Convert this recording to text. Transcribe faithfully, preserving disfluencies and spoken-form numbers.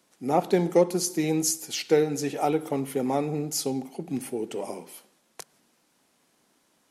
Nach dem Gottesdienst stellen sich alle Konfirmanden zum Gruppenfoto auf.